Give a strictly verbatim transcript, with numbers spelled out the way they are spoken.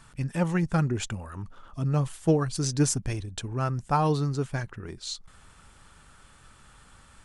In every thunderstorm, enough force is dissipated to run thousands of factories.